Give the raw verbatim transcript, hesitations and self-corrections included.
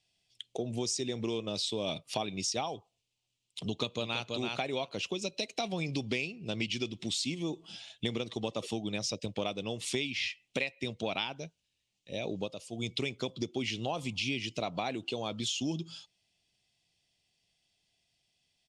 como você lembrou na sua fala inicial, no campeonato, campeonato Carioca. As coisas até que estavam indo bem, na medida do possível. Lembrando que o Botafogo nessa temporada não fez pré-temporada. É, o Botafogo entrou em campo depois de nove dias de trabalho, o que é um absurdo.